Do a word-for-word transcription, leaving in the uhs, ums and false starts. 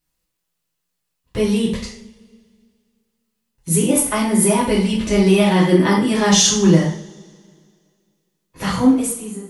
Beliebt. Sie ist eine sehr beliebte Lehrerin an ihrer Schule. Warum ist diese